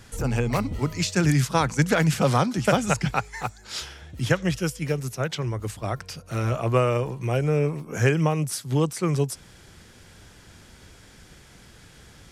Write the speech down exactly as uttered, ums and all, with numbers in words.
Dann Hellmann und ich stelle die Fragen. Sind wir eigentlich verwandt? Ich weiß es gar nicht. Ich habe mich das die ganze Zeit schon mal gefragt, äh, aber meine Hellmanns Wurzeln sozusagen